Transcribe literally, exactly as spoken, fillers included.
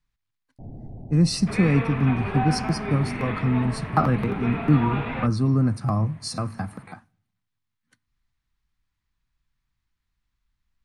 It is situated in the Hibiscus Coast Local Municipality in Uru, KwaZulu-Natal, South Africa.